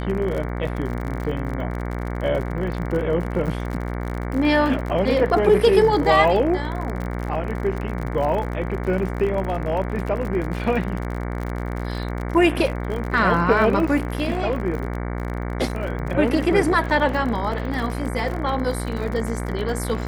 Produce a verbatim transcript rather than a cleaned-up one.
aquilo é, é filme, não tem, não. É, tudo é outro plano. Meu Deus, mas por que que, que mudaram igual, então? A única coisa que é igual é que o Thanos tem uma manopla e estala o dedo, só isso. Por que? Ah, mas por que? Estala o dedo. É, por que que eles mataram a Gamora? Não, fizeram lá o meu Senhor das Estrelas sofrer